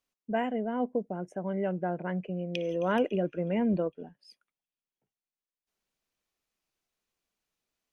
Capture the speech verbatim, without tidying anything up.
Va arribar a ocupar el segon lloc del rànquing individual i el primer en dobles.